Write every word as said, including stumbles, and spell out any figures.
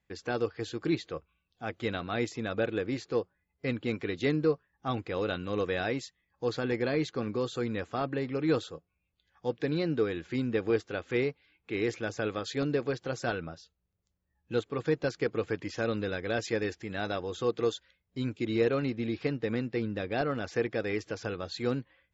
manifestado Jesucristo, a quien amáis sin haberle visto, en quien creyendo, aunque ahora no lo veáis, os alegráis con gozo inefable y glorioso, obteniendo el fin de vuestra fe, que es la salvación de vuestras almas. Los profetas que profetizaron de la gracia destinada a vosotros, inquirieron y diligentemente indagaron acerca de esta salvación,